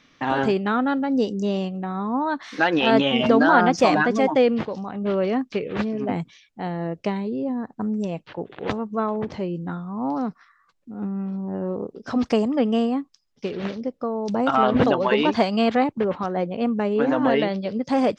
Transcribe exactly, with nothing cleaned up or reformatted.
À, Thì nó nó nó nhẹ nhàng, nó nó nhẹ ờ, nhàng, đúng rồi, nó nó sâu chạm tới lắng đúng trái không? tim của mọi người á, kiểu như Ừ. là ờ, cái ờ, âm nhạc của Vâu thì nó ừm, không kén người nghe á. Kiểu những cái cô bác Ờ, lớn mình đồng tuổi cũng có ý, thể nghe rap được, hoặc là những em bé, mình đồng hay ý. là những cái thế hệ